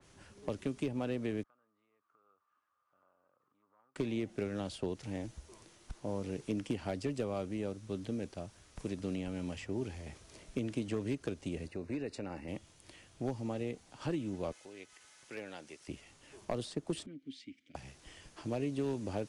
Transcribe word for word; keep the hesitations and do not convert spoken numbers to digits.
और क्योंकि हमारे विवेकानंद जी एक युवाओं के लिए प्रेरणा स्रोत हैं और इनकी हाजिर जवाबी और बुद्धिमत्ता पूरी दुनिया में मशहूर है। इनकी जो भी कृति है, जो भी रचना है, वो हमारे हर युवा को एक प्रेरणा देती है और उससे कुछ न कुछ सीखता है। हमारी जो भारत